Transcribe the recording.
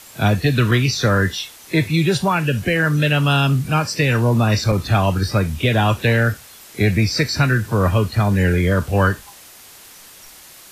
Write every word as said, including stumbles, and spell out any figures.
uh, did the research. If you just wanted a bare minimum, not stay in a real nice hotel, but just like get out there, it'd be six hundred dollars for a hotel near the airport.